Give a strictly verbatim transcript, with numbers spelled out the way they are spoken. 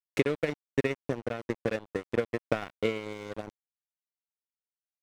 creo que hay tres entradas diferentes. Creo que está eh, la